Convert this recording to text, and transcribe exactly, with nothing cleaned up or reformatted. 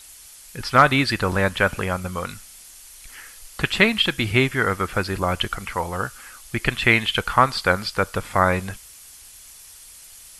It's not easy to land gently on the moon. To change the behavior of a fuzzy logic controller, we can change the constants that define